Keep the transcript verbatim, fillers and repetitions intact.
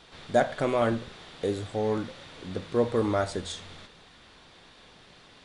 That command is hold the proper message.